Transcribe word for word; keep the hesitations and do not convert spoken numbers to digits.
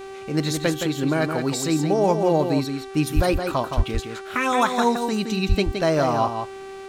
In the dispensaries in America, we see more and more of these, these vape cartridges. How healthy do you think they are?